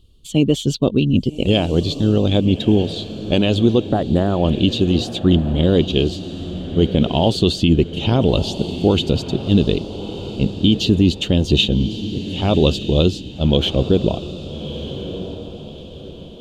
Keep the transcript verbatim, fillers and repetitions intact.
say this is what we need to do. Yeah, we just never really had any tools. And as we look back now on each of these three marriages, we can also see the catalyst that forced us to innovate. In each of these transitions, the catalyst was emotional gridlock.